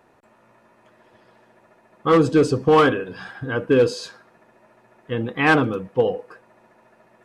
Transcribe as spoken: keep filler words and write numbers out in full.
I was disappointed at this inanimate bulk.